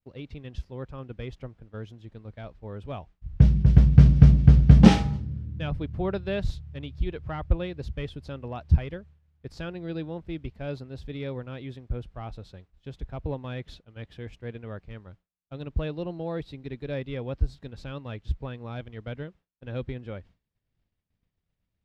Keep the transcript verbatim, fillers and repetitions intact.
eighteen inch floor tom to bass drum conversions you can look out for as well. Now if we ported this and E Q'd it properly, the space would sound a lot tighter. It's sounding really woofy because in this video we're not using post-processing. Just a couple of mics, a mixer, straight into our camera. I'm going to play a little more so you can get a good idea what this is going to sound like just playing live in your bedroom, and I hope you enjoy.